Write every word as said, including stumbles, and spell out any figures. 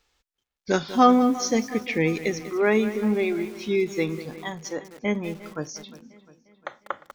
The Home Secretary is brazenly refusing to answer any questions.